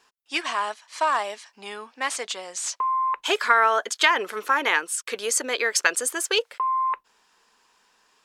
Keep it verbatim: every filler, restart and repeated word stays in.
You have five new messages. Hey, Carl, it's Jen from finance. Could you submit your expenses this week?